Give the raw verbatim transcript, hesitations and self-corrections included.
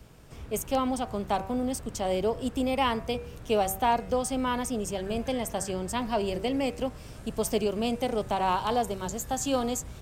es que vamos a contar con un escuchadero itinerante que va a estar dos semanas inicialmente en la estación San Javier del metro y posteriormente rotará a las demás estaciones